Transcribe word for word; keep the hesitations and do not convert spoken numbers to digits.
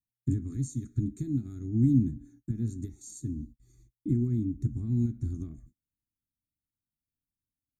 lebɣi-s yeqqen kan ɣer win ara s-d-iḥessen i wayen tebɣa ad tehder.